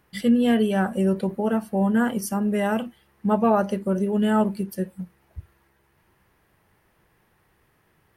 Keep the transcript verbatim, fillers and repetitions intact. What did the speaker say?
Ingeniaria edo topografo ona izan behar mapa bateko erdigunea aurkitzeko.